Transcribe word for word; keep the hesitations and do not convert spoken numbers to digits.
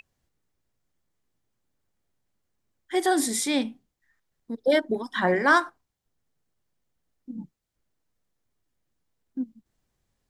회전 수시? 왜 뭐가 달라? 음, 음.